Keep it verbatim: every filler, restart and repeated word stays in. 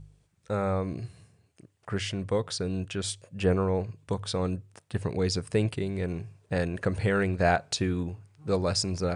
um, Christian books and just general books on different ways of thinking, and, and comparing that to the lessons that